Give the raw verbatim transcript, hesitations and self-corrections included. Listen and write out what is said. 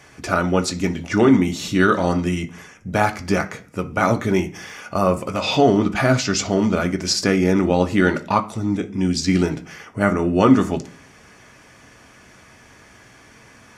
Time once again to join me here on the back deck, the balcony of the home, the pastor's home that I get to stay in while here in Auckland, New Zealand. We're having a wonderful